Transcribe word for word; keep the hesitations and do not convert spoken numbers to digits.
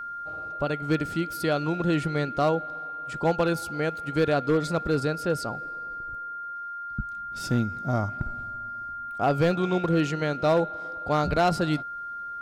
para que verifique se há número regimental de comparecimento de vereadores na presente sessão. Sim, há. Havendo o número regimental, com a graça de